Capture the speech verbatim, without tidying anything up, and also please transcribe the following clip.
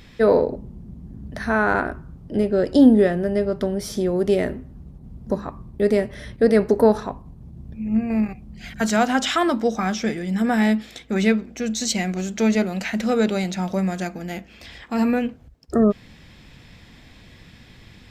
就它那个应援的那个东西有点不好，有点有点不够好。嗯，啊，只要他唱的不划水就行。他们还有些，就之前不是周杰伦开特别多演唱会吗？在国内，然后他们嗯